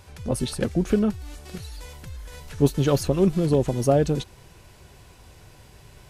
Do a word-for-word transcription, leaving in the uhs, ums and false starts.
was ich sehr gut finde. Das, ich wusste nicht, ob es von unten ist oder von der Seite. Ich